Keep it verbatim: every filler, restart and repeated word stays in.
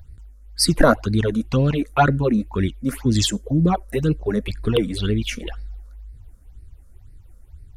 Si tratta di roditori arboricoli diffusi su Cuba ed alcune piccole isole vicine.